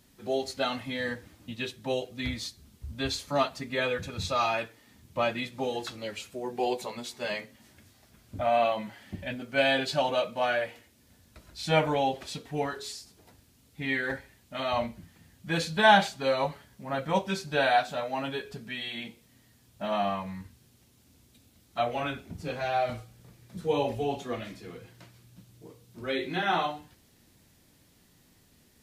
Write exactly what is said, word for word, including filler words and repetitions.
The bolts down here, you just bolt these this front together to the side by these bolts, and there's four bolts on this thing. Um, and the bed is held up by several supports here. Um, this dash, though, when I built this dash, I wanted it to be, um, I wanted to have twelve volts running to it. Right now,